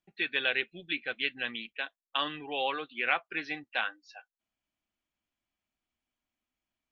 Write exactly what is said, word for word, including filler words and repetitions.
Il presidente della Repubblica Vietnamita ha un ruolo di rappresentanza.